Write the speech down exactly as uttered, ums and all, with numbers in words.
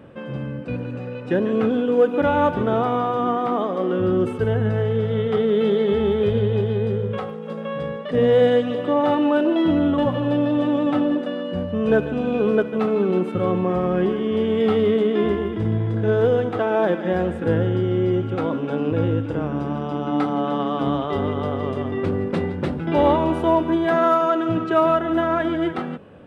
ฉันลวดปรารถนาเลือเสน่ห์เก่งก็มันลวงนึกนึกสระไม้เคยตายแพงใส่จอมนังเนตราปองโสพยาหนึ่งจอรนาย